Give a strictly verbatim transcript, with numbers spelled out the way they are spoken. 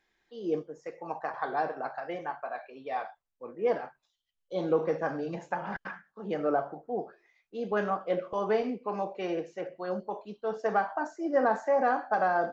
y empecé como que a jalar la cadena para que ella volviera, en lo que también estaba cogiendo la pupú. Y bueno, el joven como que se fue un poquito, se bajó así de la acera para